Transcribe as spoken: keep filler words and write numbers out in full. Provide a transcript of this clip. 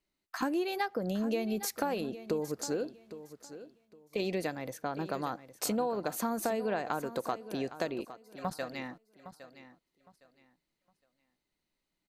限りなく人間に近い動物っているじゃないですか。なんかまあ知能がさんさいぐらいあるとかって言ったりしますよね。